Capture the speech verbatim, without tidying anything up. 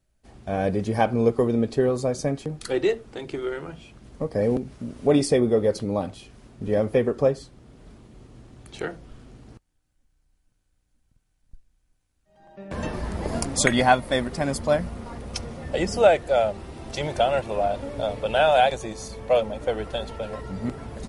Uh, did you happen to look over the materials I sent you? I did. Thank you very much. Okay. Well, what do you say we go get some lunch? Do you have a favorite place? Sure. So do you have a favorite tennis player? I used to like um, Jimmy Connors a lot, uh, but now Agassi's probably my favorite tennis player. Mm-hmm.